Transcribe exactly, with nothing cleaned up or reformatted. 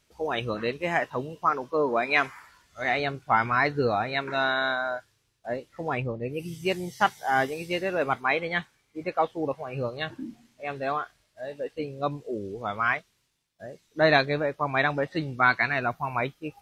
không ảnh hưởng đến cái hệ thống khoan động cơ của anh em. Đấy, anh em thoải mái rửa, anh em đấy, không ảnh hưởng đến những cái diên sắt, à, những cái diên về mặt máy này nhá, những cái cao su là không ảnh hưởng nhá anh em thấy không ạ. Đấy, vệ sinh ngâm ủ thoải mái. Đấy, đây là cái vệ khoang máy đang vệ sinh, và cái này là khoang máy